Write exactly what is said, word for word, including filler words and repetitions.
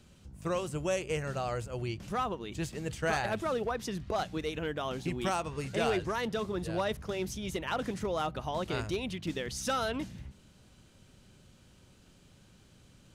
throws away eight hundred dollars a week. Probably. Just in the trash. Pro- I probably wipes his butt with eight hundred dollars a he week. He probably does. Anyway, Brian Dunkelman's yeah. wife claims he's an out-of-control alcoholic and uh. a danger to their son.